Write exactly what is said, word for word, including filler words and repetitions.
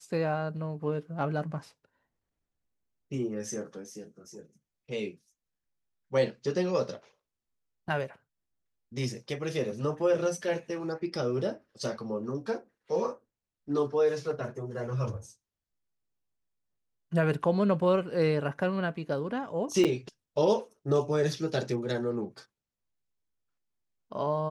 sea no poder hablar más. Sí, es cierto, es cierto, es cierto. Hey. Bueno, yo tengo otra. A ver, Dice, ¿qué prefieres? ¿No poder rascarte una picadura? O sea, como nunca, o no poder explotarte un grano jamás. a ver, ¿cómo no puedo eh, rascarme una picadura? O, Sí, o no poder explotarte un grano nunca.